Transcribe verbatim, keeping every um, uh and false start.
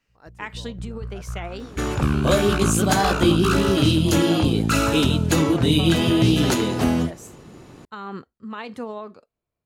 actually do what they say. Ой, сваты, и туды. Um, my dog